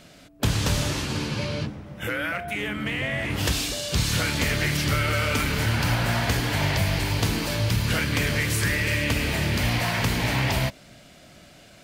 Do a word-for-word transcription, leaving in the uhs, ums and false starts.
Hört ihr mich? Könnt ihr mich hören? Könnt ihr mich sehen?